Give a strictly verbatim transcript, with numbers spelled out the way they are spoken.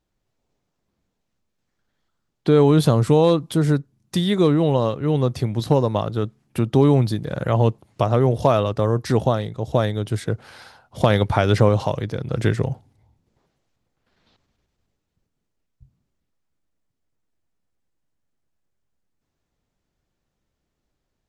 对，我就想说，就是第一个用了用的挺不错的嘛，就就多用几年，然后把它用坏了，到时候置换一个，换一个就是换一个牌子稍微好一点的这种。